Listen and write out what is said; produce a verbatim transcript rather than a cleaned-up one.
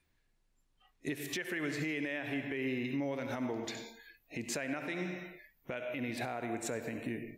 If Geoffrey was here now, he'd be more than humbled. He'd say nothing, but in his heart he would say thank you.